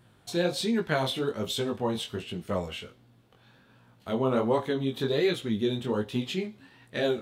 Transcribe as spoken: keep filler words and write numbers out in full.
As Senior Pastor of Centerpoints Christian Fellowship. I want to welcome you today as we get into our teaching, and